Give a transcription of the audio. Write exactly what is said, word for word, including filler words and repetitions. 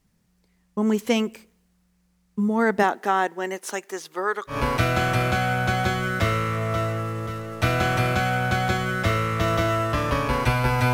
when we think more about God, when it's like this vertical.